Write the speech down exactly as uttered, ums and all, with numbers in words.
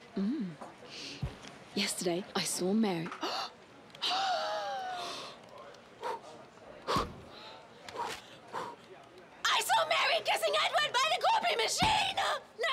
Mm. Yesterday, I saw Mary. I saw Mary kissing Edward by the copy machine!